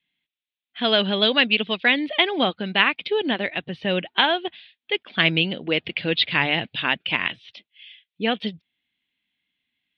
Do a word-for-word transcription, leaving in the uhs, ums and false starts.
Hello, hello, my beautiful friends, and welcome back to another episode of the Climbing with Coach Kaya podcast. Y'all, today